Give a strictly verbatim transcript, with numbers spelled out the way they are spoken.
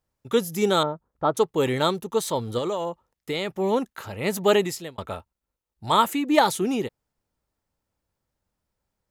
उगच दिना ताचो परिणाम तुका समजलो तें पळोवन खरेंच बरें दिसलें म्हाका. माफी बी आसूं दी रे.